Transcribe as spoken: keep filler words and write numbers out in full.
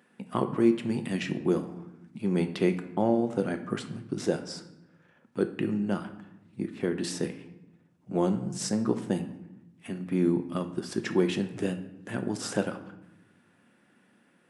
Outrage me as you will. You may take all that I personally possess, but do not, you care to say, one single thing in view of the situation that that will set up.